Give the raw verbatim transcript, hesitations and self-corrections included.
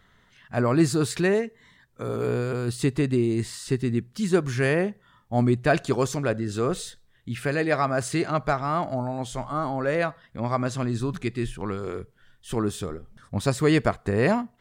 Alors les osselets, euh, c'était des, c'était des petits objets en métal qui ressemblent à des os. Il fallait les ramasser un par un en en lançant un en l'air et en ramassant les autres qui étaient sur le, sur le sol. On s'assoyait par terre